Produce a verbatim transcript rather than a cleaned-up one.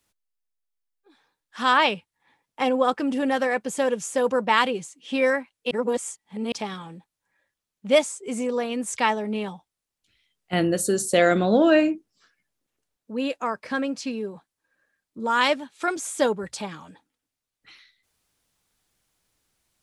Hi, and welcome to another episode of Sober Baddies here in Town. This is Elaine Schuyler Neal. And this is Sarah Malloy. We are coming to you live from Sober Town.